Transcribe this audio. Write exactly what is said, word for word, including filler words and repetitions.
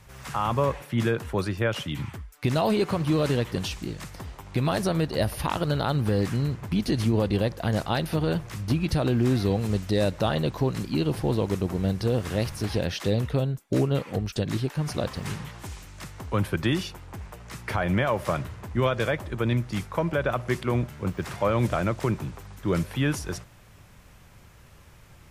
aber viele vor sich herschieben. Genau hier kommt Juradirekt ins Spiel. Gemeinsam mit erfahrenen Anwälten bietet Juradirekt eine einfache, digitale Lösung, mit der deine Kunden ihre Vorsorgedokumente rechtssicher erstellen können, ohne umständliche Kanzleitermine. Und für dich kein Mehraufwand. Juradirekt übernimmt die komplette Abwicklung und Betreuung deiner Kunden. Du empfiehlst es